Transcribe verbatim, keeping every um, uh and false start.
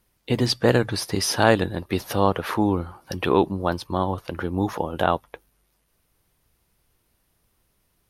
It is better to stay silent and be thought a fool than to open one's mouth and remove all doubt.